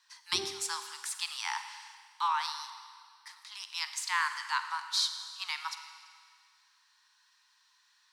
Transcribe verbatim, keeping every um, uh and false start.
make yourself look skinnier. I completely understand that that much, you know, must